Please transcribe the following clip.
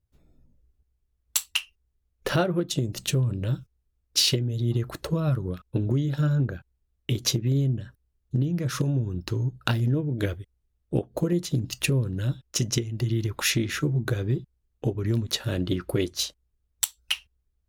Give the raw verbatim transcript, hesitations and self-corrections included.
Tihariho kintu kyona kishemereire kutwarwa ngu ihanga, ekibiina ningashi omuntu aine obugabe okukora ekintu kyona kigyendereire kushiisha obugabe oburi omu kihandiiko eki.